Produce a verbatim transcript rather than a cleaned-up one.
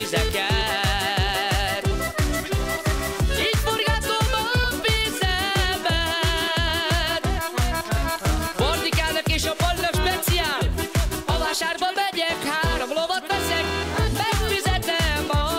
vizeket. Így forgászom a vízemet. Bordikának és a ballag speciál. A vásárba megyek, három lovat veszek, megfizetem a